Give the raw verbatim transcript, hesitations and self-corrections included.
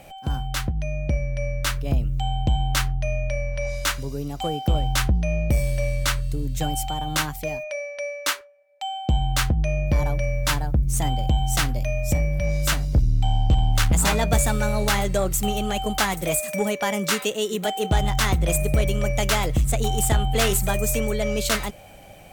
Ah. Game. Bugoy na koy-koy. Two joints parang mafia. Araw, araw, Sunday, Sunday, Sunday, Sunday. Nasa labas ang mga wild dogs, me and my compadres. Buhay parang G T A, iba't iba na address. Di pwedeng magtagal sa iisang place bago simulan mission at